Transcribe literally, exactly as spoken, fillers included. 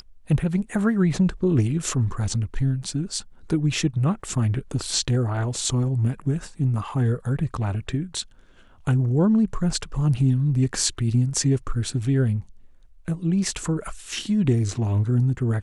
and having every reason to believe, from present appearances, that we should not find it the sterile soil met with in the higher Arctic latitudes, I warmly pressed upon him the expediency of persevering, at least for a few days longer, in the direction